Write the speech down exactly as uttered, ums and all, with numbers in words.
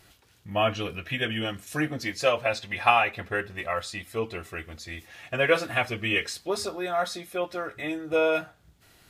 modulate the P W M frequency itself has to be high compared to the R C filter frequency, and there doesn't have to be explicitly an R C filter in the